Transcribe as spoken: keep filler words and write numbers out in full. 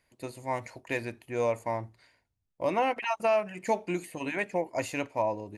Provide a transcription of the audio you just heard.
Yumurtası falan çok lezzetli diyorlar falan. Onlar biraz daha lü- çok lüks oluyor ve çok aşırı pahalı oluyor.